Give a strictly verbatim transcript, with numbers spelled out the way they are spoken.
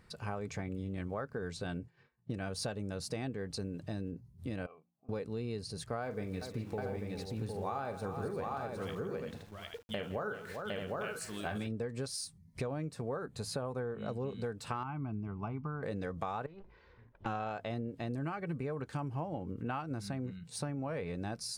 highly trained union workers and, you know, setting those standards. And, and you know, what Lee is describing is people, is people whose lives are ruined, lives are ruined right. at work, at work, at work. Absolutely. I mean, they're just going to work to sell their mm-hmm. a little, their time and their labor and their body. Uh, and, and they're not going to be able to come home, not in the same mm-hmm. same way. And that's